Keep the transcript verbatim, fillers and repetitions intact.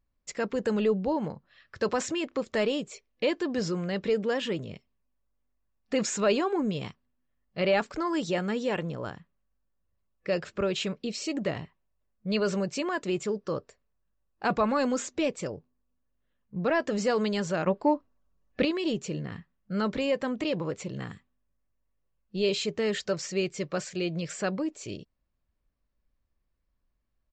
копытом любому, кто посмеет повторить это безумное предложение. «Ты в своем уме?» — рявкнула я на Ярнила. «Как, впрочем, и всегда», — невозмутимо ответил тот. «А, по-моему, спятил». Брат взял меня за руку, примирительно, но при этом требовательно. «Я считаю, что в свете последних событий...»